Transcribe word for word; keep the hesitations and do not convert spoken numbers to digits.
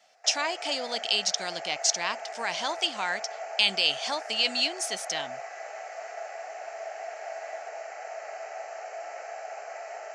Try Kyolic Aged Garlic Extract for a healthy heart and a healthy immune system.